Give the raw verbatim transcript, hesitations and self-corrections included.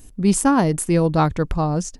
Besides, the old doctor paused,